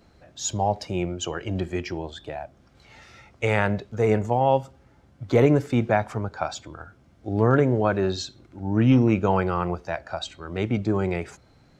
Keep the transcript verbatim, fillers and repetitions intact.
small teams or individuals get. And they involve getting the feedback from a customer, learning what is really going on with that customer, maybe doing a